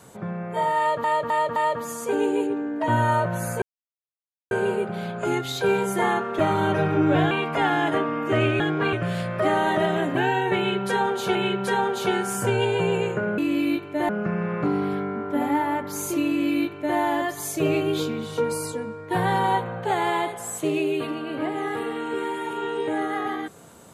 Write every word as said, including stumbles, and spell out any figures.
If she's up, gotta run, gotta please me, gotta hurry, don't she, don't you see? Babseed, Babseed, she's just a bad, bad seed.